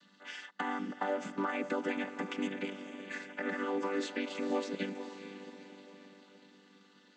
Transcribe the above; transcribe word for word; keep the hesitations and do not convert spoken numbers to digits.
um, of my building and the community. And then although speaking wasn't in